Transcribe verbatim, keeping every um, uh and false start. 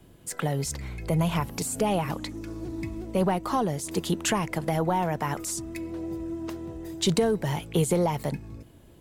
is closed, then they have to stay out. They wear collars to keep track of their whereabouts. Jadoba is eleven.